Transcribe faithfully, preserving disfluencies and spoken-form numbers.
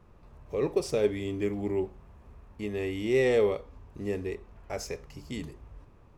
holko saabi nder wuro ina yeewa ñande aset kikiɗe